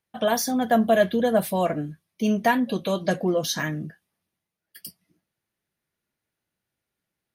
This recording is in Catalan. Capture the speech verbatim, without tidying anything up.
glaça a una temperatura de forn, tintant-ho tot de color sang.